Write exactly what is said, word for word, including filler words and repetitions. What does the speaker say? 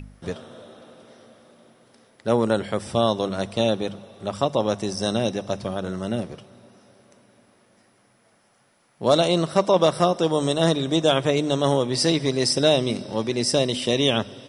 لولا الحفاظ الأكابر لخطبت الزنادقة على المنابر. ولئن خطب خاطب من أهل البدع فإنما هو بسيف الإسلام وبلسان الشريعة